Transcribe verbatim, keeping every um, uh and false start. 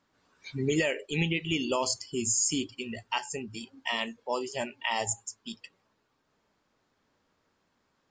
Miller immediately lost his seat in the Assembly and position as Speaker.